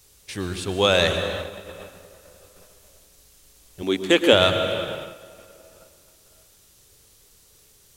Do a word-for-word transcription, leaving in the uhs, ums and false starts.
Shooter's away. And we pick up